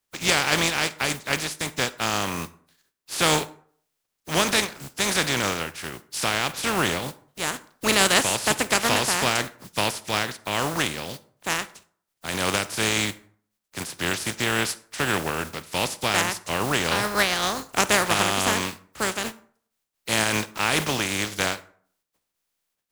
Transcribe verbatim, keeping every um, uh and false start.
yeah, I mean, I, I, I just think that, um, so one thing, things I do know that are true. PSYOPs are real. Yeah, we know this. False, that's a government false fact. Flag, false flags are real. Fact. I know that's a conspiracy theorist trigger word, but false flags fact. are real. Are real. Out there, one hundred percent um, proven. And I believe that